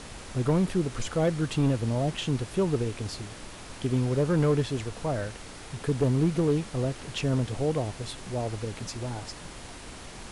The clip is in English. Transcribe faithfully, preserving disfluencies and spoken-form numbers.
By going through the prescribed routine of an election to fill the vacancy, giving whatever notice is required, you could then legally elect a chairman to hold office while the vacancy lasts.